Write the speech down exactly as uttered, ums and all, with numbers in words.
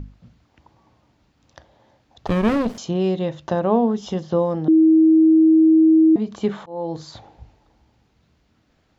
Вторая серия второго сезона гравити фолз.